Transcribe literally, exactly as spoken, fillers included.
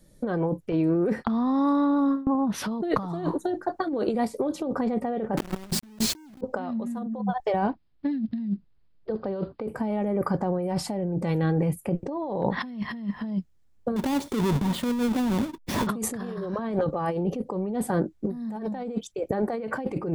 なのっていう、ああ、そうそういう、そういう、か。そういう方もいらっしゃ、もちろん会社で食べる方とうか、お散歩んがてら、うん。うんうん。どっか寄って帰られる方もいらっしゃるみたいなんですけど、はいはいはい。その出してる場所のがサーそうビスビルのか。前の場合に結構皆さんうんうん。団体で来て、団体で帰ってくる